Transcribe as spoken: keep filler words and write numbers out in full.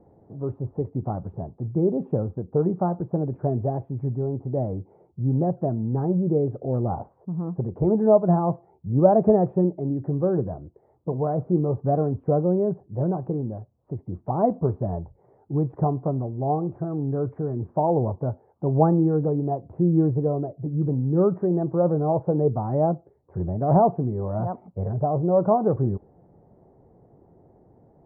versus sixty-five percent. The data shows that thirty-five percent of the transactions you're doing today, you met them ninety days or less. Mm-hmm. So they came into an open house, you had a connection, and you converted them. But where I see most veterans struggling is they're not getting the sixty-five percent, which come from the long-term nurture and follow-up. The, the one year ago you met, two years ago, met, but you've been nurturing them forever, and then all of a sudden they buy a three million dollars house from you or a yep. eight hundred thousand dollars condo from you.